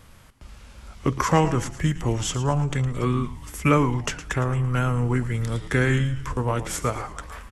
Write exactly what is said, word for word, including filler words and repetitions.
A crowd of people surrounding a float carrying men waving a gay pride flag.